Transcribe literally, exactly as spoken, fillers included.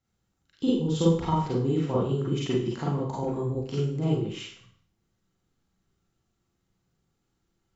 It also paved the way for English to become a common working language.